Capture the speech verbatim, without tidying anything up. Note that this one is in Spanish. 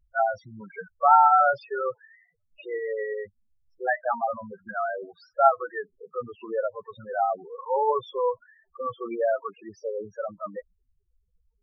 estaba sin mucho espacio, que la cámara no me terminaba de gustar, porque cuando subía la foto se miraba borroso, cuando subía cualquier historia de Instagram también